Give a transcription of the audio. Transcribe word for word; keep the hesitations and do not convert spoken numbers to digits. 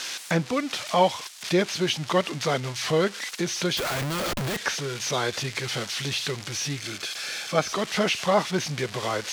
Ein Bund, auch der zwischen Gott und seinem Volk, ist durch eine wechselseitige Verpflichtung besiegelt. Was Gott versprach, wissen wir bereits.